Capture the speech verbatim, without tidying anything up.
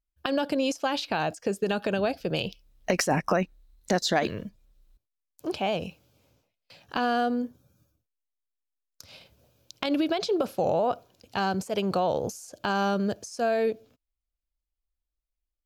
I'm not going to use flashcards because they're not going to work for me. Exactly. That's right. Mm. Okay. Um, and we mentioned before um, setting goals. Um, so